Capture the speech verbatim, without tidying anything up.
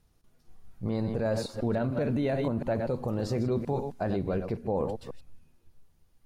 Mientras Uran perdía contacto con ese grupo, al igual que Porsche.